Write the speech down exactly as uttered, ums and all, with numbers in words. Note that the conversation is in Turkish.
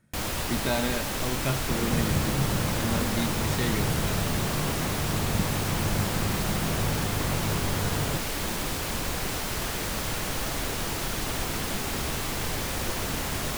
Bir tane avukat kılığına gittim. Ondan bir, bir şey gösterdim.